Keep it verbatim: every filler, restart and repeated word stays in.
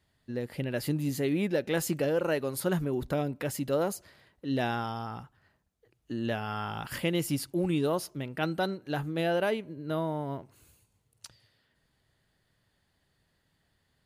La generación dieciséis bit, la clásica guerra de consolas, me gustaban casi todas. La, la Genesis uno y dos me encantan. Las Mega Drive no...